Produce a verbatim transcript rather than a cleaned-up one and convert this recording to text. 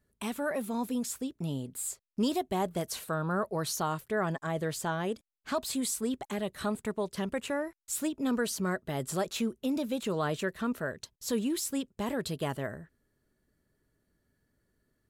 Ever-evolving sleep needs. Need a bed that's firmer or softer on either side? Helps you sleep at a comfortable temperature? Sleep Number Smart Beds let you individualize your comfort so you sleep better together.